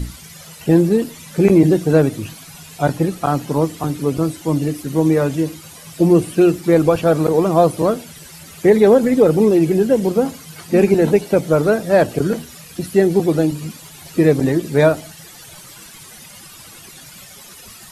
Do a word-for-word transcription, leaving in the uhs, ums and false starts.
Kendi kliniğinde tedavi etmiştir. Artrit, artroz, ankilozan, spondilit, fibromiyalji, omuz, sırt, bel, baş ağrıları olan hastalar belge var, bilgi var. Bununla ilgili de burada dergilerde, kitaplarda her türlü isteyen Google'dan girebilir veya